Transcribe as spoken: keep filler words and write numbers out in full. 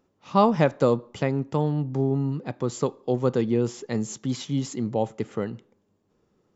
How have the plankton bloom episode over the years and species involved different